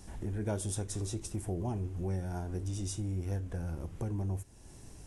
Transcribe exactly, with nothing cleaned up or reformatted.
In regards to Section sixty-four one, where uh, the G C C had uh, appointment of